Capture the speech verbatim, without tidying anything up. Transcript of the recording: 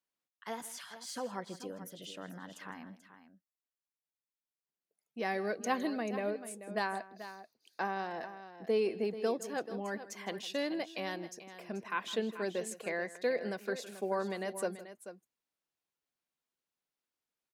That's so hard to do in such a short amount of time. Yeah, I wrote down in my notes that uh, they they built up more tension and compassion for this character in the first four minutes of